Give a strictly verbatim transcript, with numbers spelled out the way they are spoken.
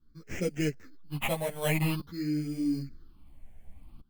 subject and someone right into